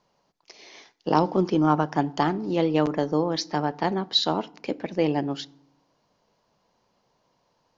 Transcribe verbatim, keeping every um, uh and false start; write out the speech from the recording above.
L'au continuava cantant i el llaurador estava tan absort que perdé la noció.